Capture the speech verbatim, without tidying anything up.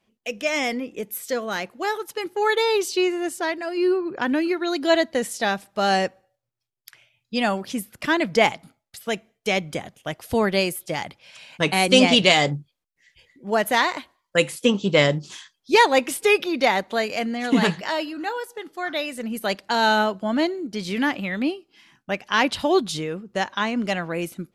again, it's still like, well, it's been four days, Jesus. I know you, I know you're really good at this stuff, but you know, he's kind of dead. It's like dead, dead, like four days dead. Like and stinky yet, dead. What's that? Like stinky dead. Yeah, like stinky dead. Like, and they're like, uh, you know, it's been four days. And he's like, uh, woman, did you not hear me? Like, I told you that I am going to raise him